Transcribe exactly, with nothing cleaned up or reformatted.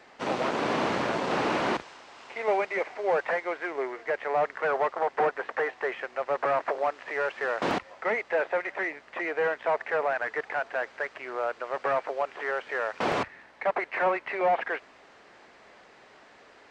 Kilo India four, Tango Zulu, we've got you loud and clear. Welcome aboard the space station, November Alpha one, Sierra Sierra. Great, uh, seventy-three to you there in South Carolina. Good contact. Thank you, uh, November Alpha one, Sierra Sierra. Copy, Charlie two, Oscar